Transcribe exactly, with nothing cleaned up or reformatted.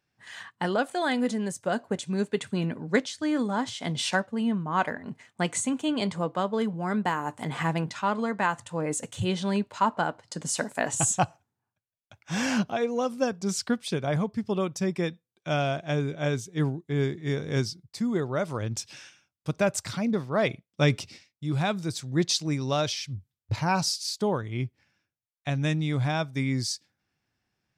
I love the language in this book, which moved between richly lush and sharply modern, like sinking into a bubbly warm bath and having toddler bath toys occasionally pop up to the surface. I love that description. I hope people don't take it uh, as as ir- as too irreverent, but that's kind of right. Like, you have this richly lush past story, and then you have these